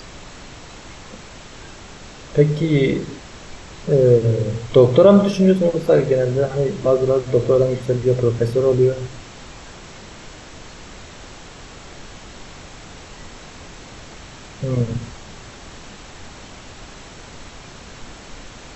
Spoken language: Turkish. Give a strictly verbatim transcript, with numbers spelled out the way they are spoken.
Peki e, doktora mı düşünüyorsun yoksa genelde hani bazıları doktoradan yükseliyor, profesör oluyor. Hmm.